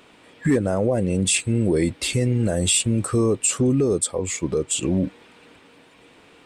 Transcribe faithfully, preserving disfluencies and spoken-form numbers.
越南万年青为天南星科粗肋草属的植物。